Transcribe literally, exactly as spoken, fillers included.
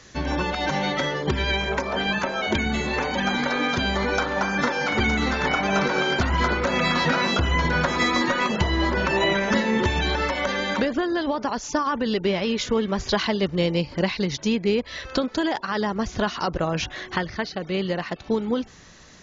بظل الوضع الصعب اللي بيعيشه المسرح اللبناني، رحلة جديدة بتنطلق على مسرح أبراج، هالخشبة اللي رح تكون ملتزمة